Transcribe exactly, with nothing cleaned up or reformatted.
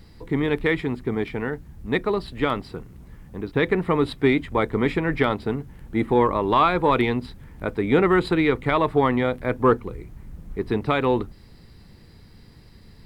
Communications Commissioner Nicholas Johnson, and is taken from a speech by Commissioner Johnson before a live audience at the University of California at Berkeley. It's entitled